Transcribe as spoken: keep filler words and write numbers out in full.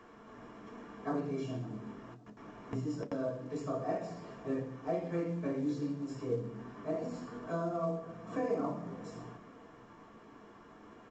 application. This is a desktop app that I create by using this game, and it's uh, fair enough.